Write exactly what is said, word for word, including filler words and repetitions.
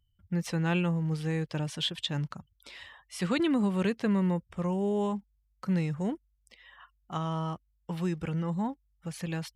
Національного музею Тараса Шевченка. Сьогодні ми говоритимемо про книгу а, вибраного Василя